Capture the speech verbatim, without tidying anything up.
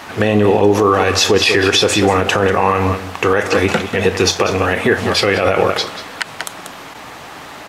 manual override switch here, so if you want to turn it on directly, you can hit this button right here. I'll show you how that works.